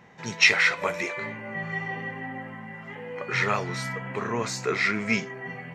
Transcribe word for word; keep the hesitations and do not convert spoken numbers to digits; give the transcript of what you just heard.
не чаша вовек. Пожалуйста, просто живи.